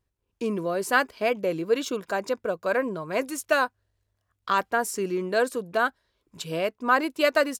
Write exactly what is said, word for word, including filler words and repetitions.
इनव्हॉयसांत हें डिलिव्हरी शुल्काचें प्रकरण नवेंच दिसता. आतां सिलिंडर सुद्दां झेत मारीत येता दिसता.